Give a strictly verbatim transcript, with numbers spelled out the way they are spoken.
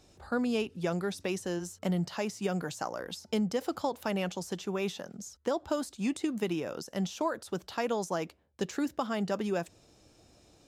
permeate younger spaces, and entice younger sellers. In difficult financial situations, they'll post YouTube videos and shorts with titles like The Truth Behind W F